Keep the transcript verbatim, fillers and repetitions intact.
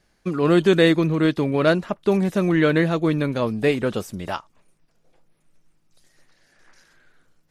로널드 레이건호를 동원한 합동해상훈련을 하고 있는 가운데 이뤄졌습니다.